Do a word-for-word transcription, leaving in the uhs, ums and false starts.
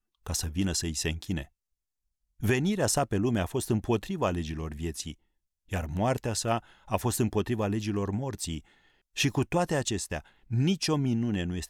ca să vină să-i se închine. Venirea sa pe lume a fost împotriva legilor vieții, iar moartea sa a fost împotriva legilor morții, și cu toate acestea, nicio minune nu este